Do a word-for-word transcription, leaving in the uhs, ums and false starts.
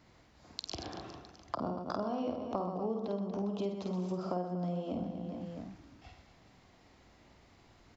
какая погода будет в выходные